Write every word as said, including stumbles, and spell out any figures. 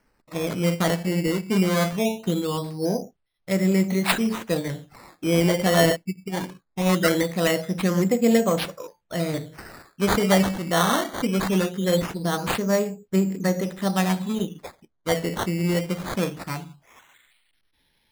É, meu pai aprendeu com meu avô, que meu avô era eletricista, né? E aí naquela época tinha, é, daí naquela época tinha muito aquele negócio. É, você vai estudar, se você não quiser estudar, você vai ter, vai ter que trabalhar comigo. Vai ter que seguir minha profissão, sabe?